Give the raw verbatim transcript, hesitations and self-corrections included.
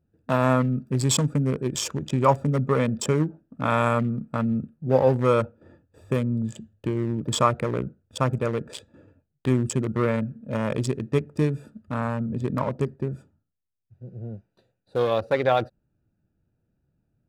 Um, is this something that it switches off in the brain too? Um, and what other things do the psychedelic, psychedelics do to the brain? Uh, is it addictive? Um, is it not addictive? Mm-hmm. So uh, psychedelics